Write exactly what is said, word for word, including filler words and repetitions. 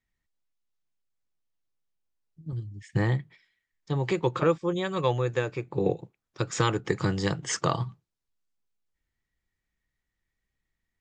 そうなんですね。じゃあもう結構カリフォルニアのが思い出は結構たくさんあるって感じなんですか？